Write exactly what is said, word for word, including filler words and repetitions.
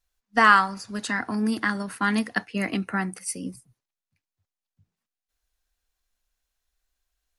Vowels which are only allophonic appear in parentheses.